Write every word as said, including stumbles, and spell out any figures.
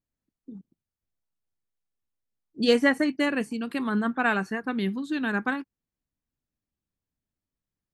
Y ese aceite de resino que mandan para la ceja también funcionará para el...